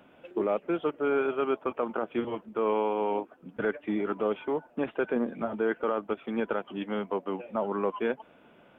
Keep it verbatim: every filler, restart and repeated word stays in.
postulaty, żeby, żeby to tam trafiło do dyrekcji RDOŚ-u. Niestety na dyrektora RDOŚ-u nie trafiliśmy, bo był na urlopie.